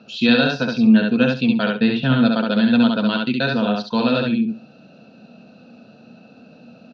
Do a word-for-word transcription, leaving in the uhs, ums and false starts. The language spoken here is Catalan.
associades a assignatures que imparteixen al Departament de Matemàtiques de l'Escola de Biblioteques.